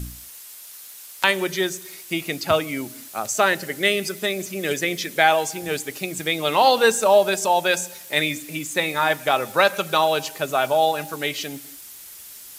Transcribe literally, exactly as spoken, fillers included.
languages. He can tell you uh, scientific names of things. He knows ancient battles. He knows the kings of England. All this, all this, all this. And he's, he's saying, I've got a breadth of knowledge because I have all information.